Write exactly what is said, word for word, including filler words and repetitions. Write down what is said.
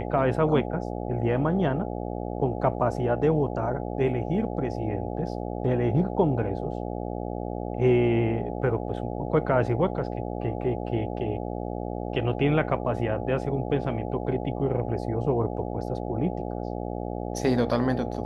cabezas huecas el día de mañana con capacidad de votar, de elegir presidentes, de elegir congresos, eh, pero pues un poco de cabezas huecas que, que, que, que, que, que no tienen la capacidad de hacer un pensamiento crítico y reflexivo sobre propuestas políticas. Sí, totalmente.